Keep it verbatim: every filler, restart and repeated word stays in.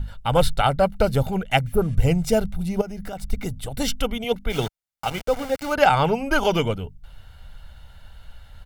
আমার স্টার্টআপটা যখন একজন ভেঞ্চার পুঁজিবাদীর কাছ থেকে যথেষ্ট বিনিয়োগ পেল, আমি তখন একেবারে আনন্দে গদগদ।